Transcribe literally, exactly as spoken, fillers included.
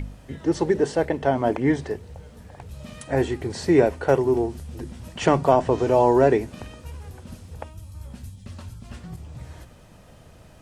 This will be the second time I've used it. As you can see, I've cut a little chunk off of it already.